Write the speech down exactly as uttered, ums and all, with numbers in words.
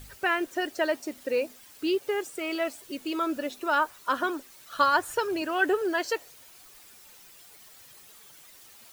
पैन्थर् चलच्चित्रे Peter sellers इतीमं दृष्ट्वा अहं हासं निरोढुं न शक्